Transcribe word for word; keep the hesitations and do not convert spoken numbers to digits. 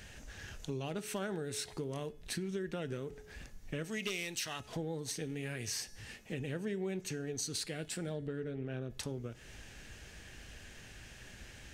A lot of farmers go out to their dugout every day and chop holes in the ice, and every winter in Saskatchewan, Alberta, and Manitoba.